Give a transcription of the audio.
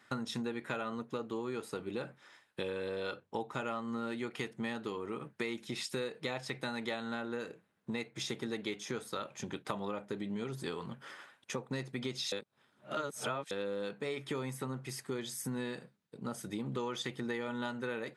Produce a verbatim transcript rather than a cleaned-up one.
içinde bir karanlıkla doğuyorsa bile e, o karanlığı yok etmeye doğru, belki işte gerçekten de genlerle net bir şekilde geçiyorsa, çünkü tam olarak da bilmiyoruz ya onu, çok net bir geçiş e, belki o insanın psikolojisini nasıl diyeyim doğru şekilde yönlendirerek